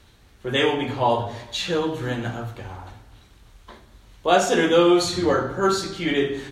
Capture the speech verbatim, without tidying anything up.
for they will be called children of God. Blessed are those who are persecuted